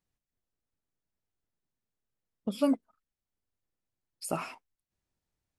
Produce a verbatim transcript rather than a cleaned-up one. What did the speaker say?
خصوصا. صح.